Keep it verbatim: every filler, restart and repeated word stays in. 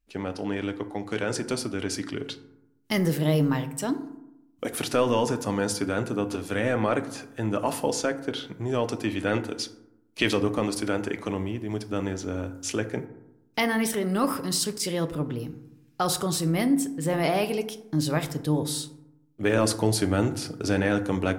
Je met oneerlijke concurrentie tussen de recycleurs. En de vrije markt dan? Ik vertelde altijd aan mijn studenten dat de vrije markt in de afvalsector niet altijd evident is. Ik geef dat ook aan de studenten economie, die moeten dan eens uh, slikken. En dan is er nog een structureel probleem. Als consument zijn we eigenlijk een zwarte doos. Wij als consument zijn eigenlijk een black